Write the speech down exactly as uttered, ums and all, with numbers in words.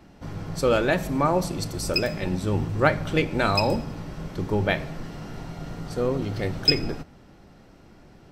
So the left mouse is to select and zoom. Right click now to go back. So you can click the